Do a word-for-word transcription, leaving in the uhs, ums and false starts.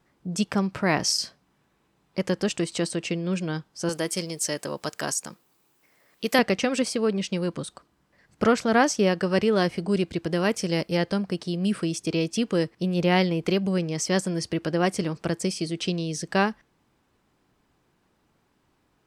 Decompress. Это то, что сейчас очень нужно создательнице этого подкаста. Итак, о чем же сегодняшний выпуск? В прошлый раз я говорила о фигуре преподавателя и о том, какие мифы и стереотипы и нереальные требования связаны с преподавателем в процессе изучения языка.